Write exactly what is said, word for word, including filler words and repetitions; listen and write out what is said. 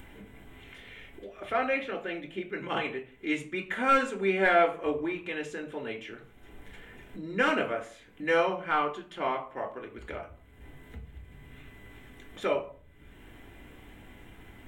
A foundational thing to keep in mind is because we have a weak and a sinful nature, none of us know how to talk properly with God. So,